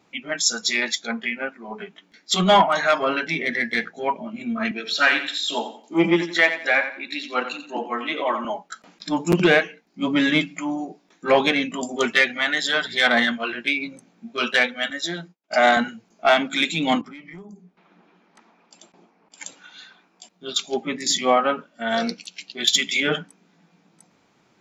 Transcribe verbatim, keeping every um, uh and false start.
events such as container loaded. So now I have already added that code on in my website. So we will check that it is working properly or not. To do that, you will need to log in into Google Tag Manager. Here I am already in Google Tag Manager and I am clicking on preview. Just copy this U R L and paste it here.